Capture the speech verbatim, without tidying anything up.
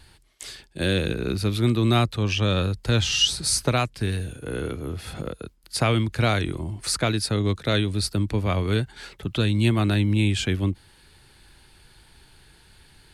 ze względu na to, że też straty w całym kraju, w skali całego kraju występowały, to tutaj nie ma najmniejszej wątpliwości.